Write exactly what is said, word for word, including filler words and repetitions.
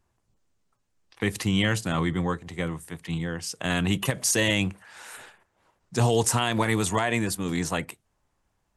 fifteen years now. We've been working together for fifteen years. And he kept saying the whole time when he was writing this movie, he's like,